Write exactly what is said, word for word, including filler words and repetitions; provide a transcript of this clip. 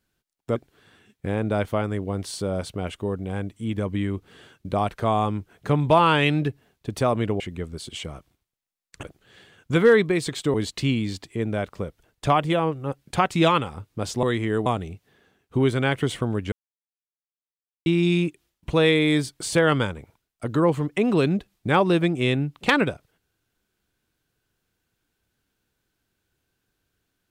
But and I finally once uh, Smash Gordon and E W dot com combined to tell me to should give this a shot. But the very basic story was teased in that clip. Tatiana, Tatiana Maslany here, Wani, who is an actress from Regina. He plays Sarah Manning, a girl from England now living in Canada.